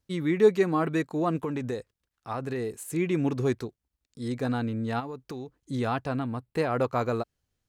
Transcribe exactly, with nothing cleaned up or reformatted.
ಈ video game ಆಡ್ಬೇಕು ಅನ್ಕೊಂಡಿದ್ದೆ, ಆದ್ರೆ ಸಿಡಿ ಮುರ್ದ್ಹೋಯ್ತು. ಈಗ ನಾನ್ ಇನ್ಯಾವತ್ತೂ ಈ ಆಟನ ಮತ್ತೆ ಆಡೋಕಾಗಲ್ಲ.